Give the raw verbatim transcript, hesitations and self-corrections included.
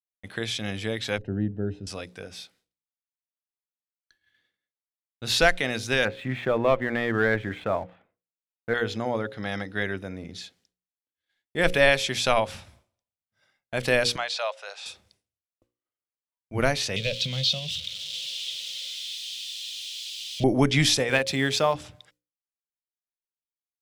And Christian is you actually have to read verses like this. The second is this, you shall love your neighbor as yourself. There is no other commandment greater than these. You have to ask yourself, I have to ask myself this. Would I say that to myself? Would you say that to yourself?